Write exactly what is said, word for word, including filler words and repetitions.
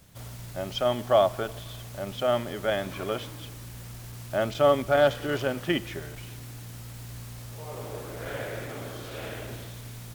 and some prophets, and some evangelists, and some pastors and teachers.